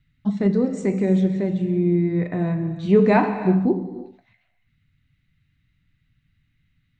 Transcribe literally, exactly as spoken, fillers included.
En fait d'autre, c'est que je fais du, euh, du yoga beaucoup.